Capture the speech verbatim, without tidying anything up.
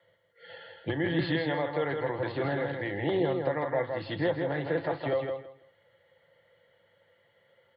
Les musiciens, amateurs et professionnels réunis ont alors participé à ces manifestations.